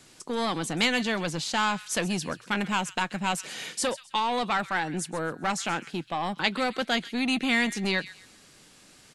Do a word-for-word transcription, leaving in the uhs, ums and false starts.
school and was a manager, was a chef, so he's worked front of house, back of house. So all of our friends were restaurant people. I grew up with like foodie parents in New York